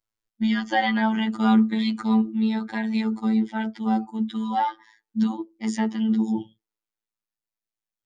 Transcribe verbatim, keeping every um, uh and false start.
Bihotzaren aurreko aurpegiko miokardioko infartu akutua du esaten dugu.